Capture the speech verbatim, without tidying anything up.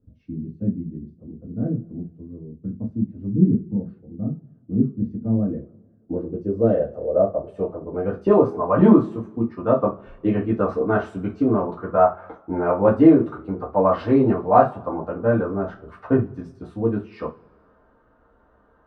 кичились, обиделись там и так далее, потому что уже предпосылки же были в прошлом, да, но их пресекал Олег. Может быть, из-за этого, да, там все как бы навертелось, навалилось все в кучу, да, там, и какие-то, знаешь, субъективно, вот когда владеют каким-то положением, властью, там, и так далее, знаешь, как в правительстве сводят счет.